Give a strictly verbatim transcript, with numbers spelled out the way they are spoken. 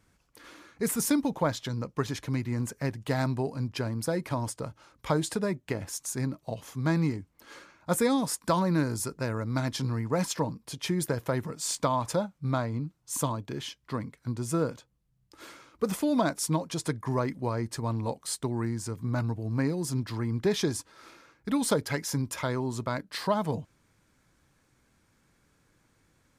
It's the simple question that British comedians Ed Gamble and James Acaster pose to their guests in Off Menu. As they ask diners at their imaginary restaurant to choose their favourite starter, main, side dish, drink and dessert. But the format's not just a great way to unlock stories of memorable meals and dream dishes. It also takes in tales about travel.